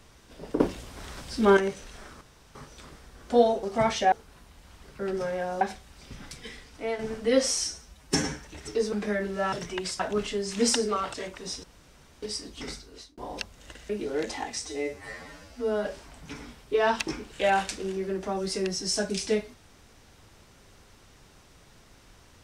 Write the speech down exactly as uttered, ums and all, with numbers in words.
It's my pole lacrosse shaft, or my uh, and this is compared to that D, which is this is not thick. This is this is just a small regular attack stick. But yeah, yeah, and you're gonna probably say this is sucky stick.